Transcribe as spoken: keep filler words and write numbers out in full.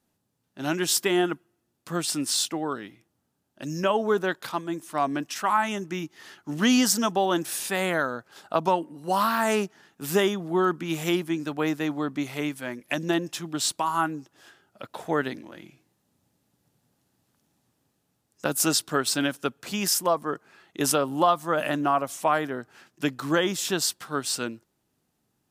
and understand a person's story and know where they're coming from and try and be reasonable and fair about why they were behaving the way they were behaving, and then to respond accordingly. That's this person. If the peace lover is a lover and not a fighter, the gracious person